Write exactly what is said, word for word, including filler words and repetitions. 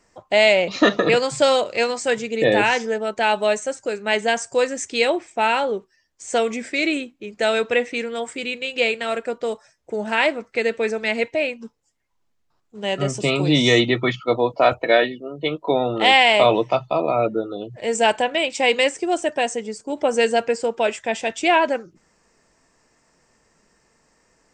É, eu não sou, eu não sou de gritar, de Esquece. levantar a voz, essas coisas, mas as coisas que eu falo são de ferir. Então eu prefiro não ferir ninguém na hora que eu tô com raiva, porque depois eu me arrependo, né, dessas Entendi. E coisas. aí depois pra voltar atrás não tem como, né? Que É, falou, tá falado, né? exatamente. Aí mesmo que você peça desculpa, às vezes a pessoa pode ficar chateada.